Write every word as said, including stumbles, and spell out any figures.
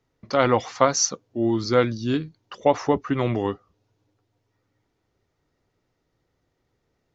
font alors face aux alliés trois fois plus nombreux.